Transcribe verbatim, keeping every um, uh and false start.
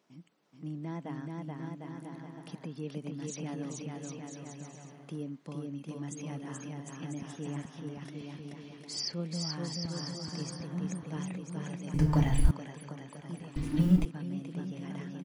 ni nada, nada, nada que te lleve demasiado tiempo ni demasiada energía. Solo haz desde un lugar de tu corazón y definitivamente llegará.